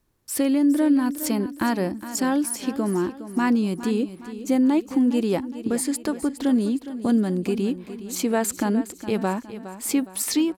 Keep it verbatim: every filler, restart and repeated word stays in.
शैलेन्द्र नाथ सेन आरो चार्ल्स हिगमआ मानियो दि जेन्नाय खुंगिरिया वशिष्ठपुत्रनि उनमोनगिरि शिवास्कन्द एबा शिव श्री